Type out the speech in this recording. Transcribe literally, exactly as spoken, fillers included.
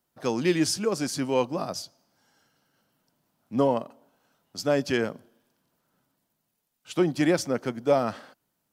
лили слезы с его глаз. Но, знаете, что интересно, когда